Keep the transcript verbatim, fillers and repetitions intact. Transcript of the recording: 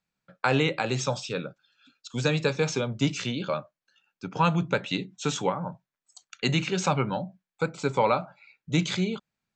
allez à l'essentiel. Ce que je vous invite à faire, c'est même d'écrire, de prendre un bout de papier ce soir et d'écrire simplement, faites cet effort-là, d'écrire